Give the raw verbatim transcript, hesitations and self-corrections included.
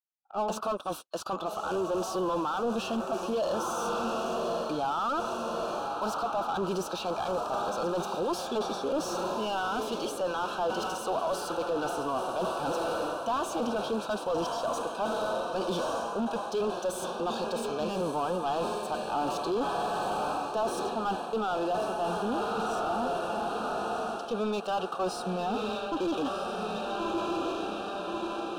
Oh. Es kommt drauf, es kommt drauf an, wenn es so ein normales Geschenkpapier ist, ja. Und es kommt darauf an, wie das Geschenk eingepackt ist. Also wenn es großflächig ist, ja, finde ich sehr nachhaltig, das so auszuwickeln, dass du es noch verwenden kannst. Das hätte ich auf jeden Fall vorsichtig ausgepackt, weil ich unbedingt das noch hätte verwenden wollen, weil, zack, AfD, das kann man immer wieder verwenden. So. Ich gebe mir gerade größten Mühe.